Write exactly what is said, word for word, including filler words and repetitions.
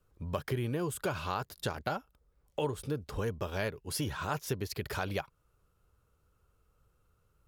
بکری نے اس کا ہاتھ چاٹا اور اس نے دھوئے بغیر اسی ہاتھ سے بسکٹ کھا لیا۔